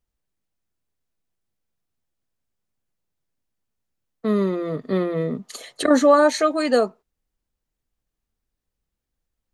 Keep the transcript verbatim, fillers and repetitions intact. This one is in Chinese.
嗯嗯，就是说社会的